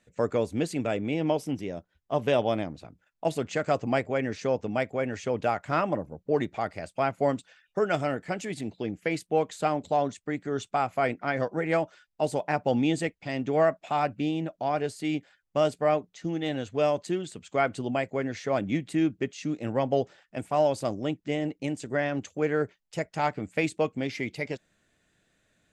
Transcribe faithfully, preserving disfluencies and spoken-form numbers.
Furco's Missing by Mia Molson-Dia, available on Amazon. Also, check out The Mike Wagner Show at the mike wagner show dot com on over forty podcast platforms, heard in one hundred countries, including Facebook, SoundCloud, Spreaker, Spotify, and iHeartRadio. Also, Apple Music, Pandora, Podbean, Odyssey, Buzzsprout. Tune in as well, too. Subscribe to The Mike Wagner Show on YouTube, BitChute, and Rumble, and follow us on LinkedIn, Instagram, Twitter, TikTok, and Facebook. Make sure you take us